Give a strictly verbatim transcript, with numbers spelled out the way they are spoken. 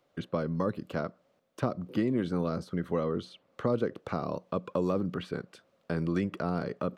by market cap. Top gainers in the last twenty-four hours, Project Pal up eleven percent and Link Eye up